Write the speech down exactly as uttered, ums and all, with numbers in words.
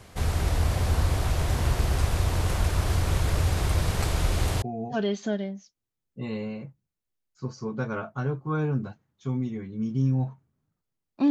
こそうです、そうです。う、えー、そうそう。だから、あれを加えるんだ。調味料にみりんを。うん